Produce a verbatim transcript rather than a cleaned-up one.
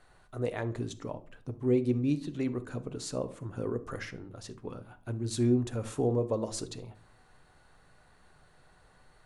and the anchors dropped. The brig immediately recovered herself from her repression, as it were, and resumed her former velocity.